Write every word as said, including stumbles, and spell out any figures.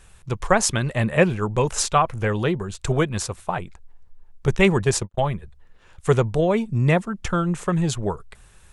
The pressman and editor both stopped their labors to witness a fight, but they were disappointed, for the boy never turned from his work.